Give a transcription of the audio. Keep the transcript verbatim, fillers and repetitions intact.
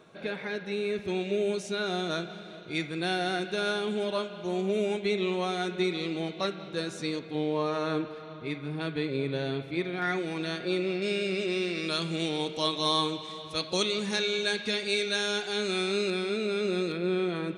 حديث موسى إذ ناداه ربه بالوادي المقدس طوى اذهب إلى فرعون إنه طغى فقل هل لك إلى أن